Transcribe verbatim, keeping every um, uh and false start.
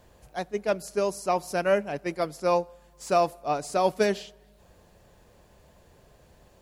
I think I'm still self-centered. I think I'm still self uh, selfish.